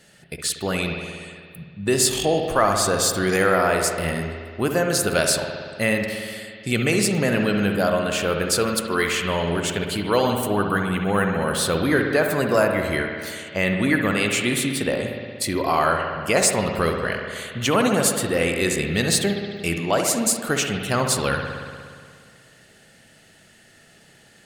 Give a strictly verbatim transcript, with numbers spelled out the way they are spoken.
explain this whole process through their eyes and with them as the vessel. And the amazing men and women who got on the show have been so inspirational, and we're just going to keep rolling forward, bringing you more and more. So we are definitely glad you're here, and we are going to introduce you today to our guest on the program. Joining us today is a minister, a licensed Christian counselor,